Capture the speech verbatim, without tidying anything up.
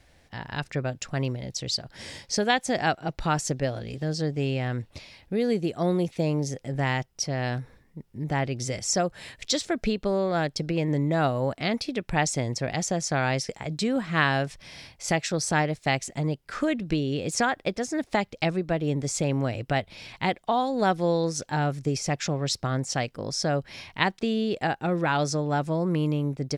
after about twenty minutes or so. So that's a, a possibility. Those are the um, really the only things that uh, that exist. So just for people uh, to be in the know, antidepressants or S S R Is do have sexual side effects, and it could be, it's not, it doesn't affect everybody in the same way, but at all levels of the sexual response cycle. So at the uh, arousal level, meaning the